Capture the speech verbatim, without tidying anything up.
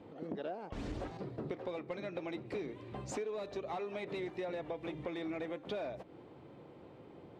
பிற்பகல் பன்னிரண்டு மணிக்கு சிறுவாச்சூர் ஆல்மைட்டி வித்யாலயா பப்ளிக் பள்ளியில் நடைபெற்ற